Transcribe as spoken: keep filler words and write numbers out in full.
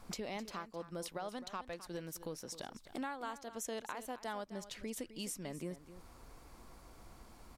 to and tackled the most relevant topics within the school system. In our last episode, I sat down with Miz Teresa Eastman, the